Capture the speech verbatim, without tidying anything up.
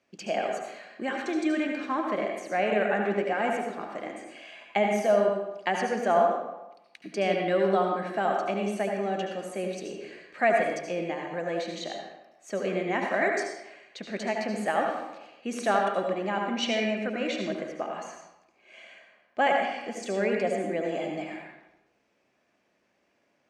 details. We often do it in confidence, right, or under the guise of confidence. And so, as a result, Dan no longer felt any psychological safety present in that relationship. So in an effort to protect himself, he stopped opening up and sharing information with his boss. But the story doesn't really end there.